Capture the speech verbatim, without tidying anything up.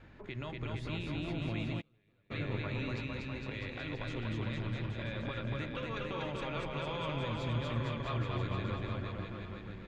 Que no, pero sí hubo movimiento. Algo pasó el lunes. Bueno, de todo esto vamos a hablar con el señor Pablo Huete.